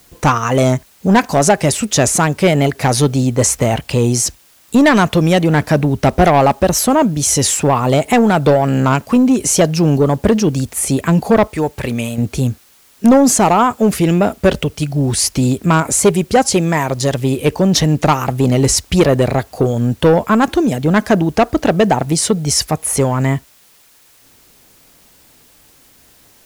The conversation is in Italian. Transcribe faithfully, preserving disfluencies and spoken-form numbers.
tale, una cosa che è successa anche nel caso di The Staircase. In Anatomia di una caduta, però, la persona bisessuale è una donna, quindi si aggiungono pregiudizi ancora più opprimenti. Non sarà un film per tutti i gusti, ma se vi piace immergervi e concentrarvi nelle spire del racconto, Anatomia di una caduta potrebbe darvi soddisfazione.